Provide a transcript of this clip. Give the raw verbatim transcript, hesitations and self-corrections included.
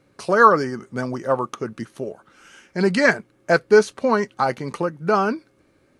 clarity than we ever could before. And again, at this point, I can click done